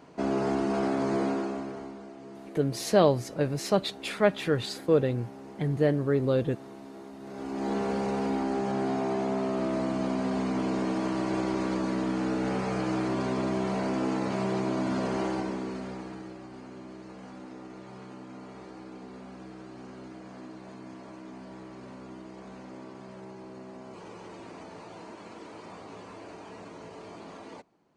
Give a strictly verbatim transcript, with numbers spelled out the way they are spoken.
themselves over such treacherous footing, and then reloaded.